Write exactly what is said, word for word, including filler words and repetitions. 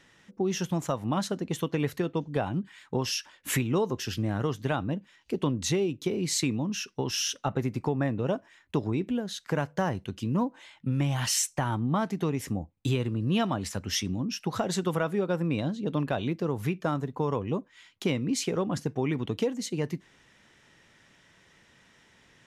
που ίσως τον θαυμάσατε και στο τελευταίο Top Gun ως φιλόδοξος νεαρός ντράμερ και τον τζέι κέι Simmons ως απαιτητικό μέντορα, το Whiplash κρατάει το κοινό με ασταμάτητο ρυθμό. Η ερμηνεία μάλιστα του Simmons του χάρισε το βραβείο Ακαδημίας για τον καλύτερο β' ανδρικό ρόλο και εμείς χαιρόμαστε πολύ που το κέρδισε, γιατί